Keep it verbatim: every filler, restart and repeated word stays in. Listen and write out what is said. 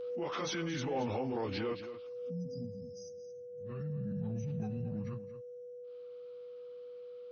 و کسی نیز به آنها مراجعت در این موضوع به ما مراجعت